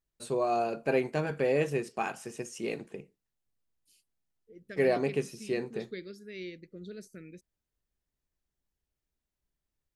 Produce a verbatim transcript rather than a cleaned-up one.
o a treinta F P S, parce, se siente. Eh, también lo Créame que que se sí, los siente. juegos de, de consola están